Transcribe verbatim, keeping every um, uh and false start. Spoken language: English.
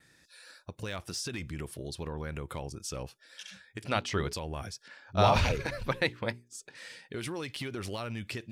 A play off the city beautiful is what Orlando calls itself. It's not true. It's all lies. Wow. Uh, but anyways, it was really cute. There's a lot of new kittens